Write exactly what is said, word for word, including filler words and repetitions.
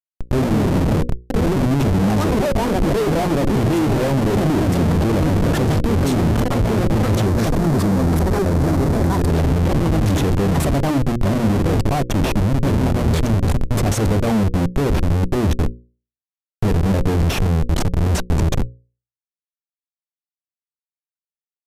Să vă dau un viitor și un dulce.